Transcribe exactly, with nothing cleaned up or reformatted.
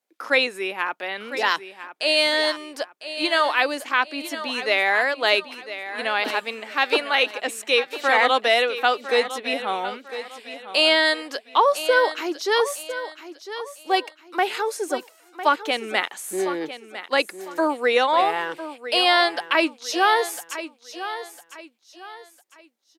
crazy happened. Crazy yeah. happened. And, yeah. you know, I was happy you to know, be there. Like, be there. you know, I like, having, having like, escaped for a little bit. It felt good to be home. And also, I just, I just, like, my house is a fucking mess. Mm. Fucking mess. Like, mm. for real. Yeah. For real. And I just, I just, I just, I just,